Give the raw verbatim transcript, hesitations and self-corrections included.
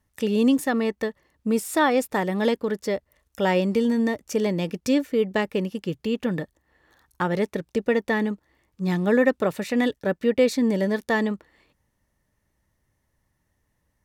Cleaning സമയത്ത് miss ആയ സ്ഥലങ്ങളെക്കുറിച്ച് ക്ലയൻറിൽ നിന്ന് ചില നെഗറ്റീവ് ഫീഡ്ബാക്ക് എനിക്ക് കിട്ടിയിട്ടുണ്ട്. അവരെ തൃപ്തിപ്പെടുത്താനും ഞങ്ങളുടെ പ്രൊഫഷണൽ റെപ്യൂട്ടേഷൻ നിലനിർത്താനും